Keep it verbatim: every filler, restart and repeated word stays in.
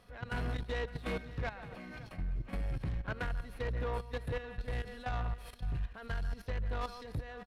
And as the dead should cry. And as you set up yourself, dreadlock. And as you set up yourself,